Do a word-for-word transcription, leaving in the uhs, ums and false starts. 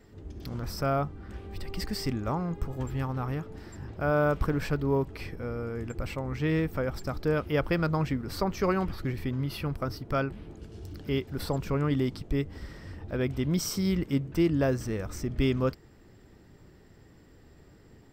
On a ça. Putain, qu'est-ce que c'est lent pour revenir en arrière. Euh, après le Shadowhawk, euh, il n'a pas changé. Firestarter. Et après, maintenant, j'ai eu le Centurion parce que j'ai fait une mission principale. Et le Centurion, il est équipé avec des missiles et des lasers. C'est Behemoth.